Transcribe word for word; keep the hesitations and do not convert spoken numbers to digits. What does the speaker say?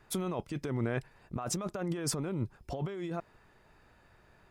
수는 없기 때문에 마지막 단계에서는 법에 의한